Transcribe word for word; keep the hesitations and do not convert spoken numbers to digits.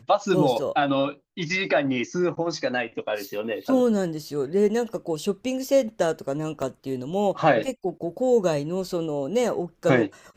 バスもそうそう。あのいちじかんに数本しかないとかですよね、多分。そうなんですよ。で、なんかこう、ショッピングセンターとかなんかっていうのも、はい、結構こう、郊外のそのね、おあの、はい、